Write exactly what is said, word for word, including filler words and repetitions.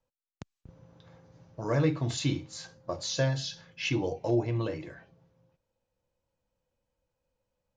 Morelli concedes, but says she will owe him later.